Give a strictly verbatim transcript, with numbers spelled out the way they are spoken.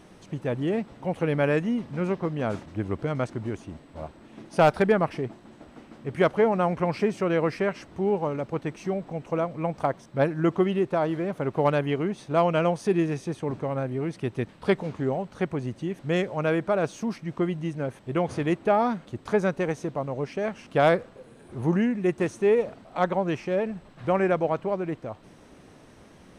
hospitalier contre les maladies nosocomiales, développer un masque biocide. Voilà. Ça a très bien marché. Et puis après, on a enclenché sur des recherches pour la protection contre l'anthrax. Ben, le Covid est arrivé, enfin le coronavirus. Là, on a lancé des essais sur le coronavirus qui étaient très concluants, très positifs, mais on n'avait pas la souche du Covid dix-neuf. Et donc, c'est l'État qui est très intéressé par nos recherches, qui a voulu les tester à grande échelle dans les laboratoires de l'État.